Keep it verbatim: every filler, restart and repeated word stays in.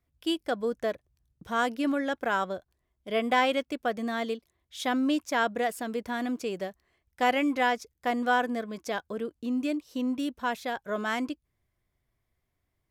കി കബൂത്തർ (ഭാഗ്യമുള്ള പ്രാവ്) രണ്ടായിരത്തിപതിനാലിൽ ഷമ്മി ചാബ്ര സംവിധാനം ചെയ്ത് കരൺ രാജ് കൻവാർ നിർമ്മിച്ച ഒരു ഇന്ത്യൻ ഹിന്ദി ഭാഷാ റൊമാന്റിക്